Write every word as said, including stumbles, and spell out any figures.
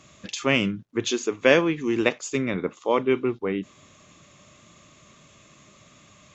train, which is a very relaxing and affordable way